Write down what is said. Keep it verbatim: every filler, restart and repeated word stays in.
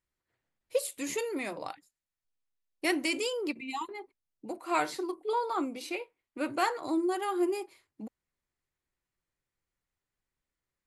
Hiç düşünmüyorlar. Ya dediğin gibi yani bu karşılıklı olan bir şey ve ben onlara hani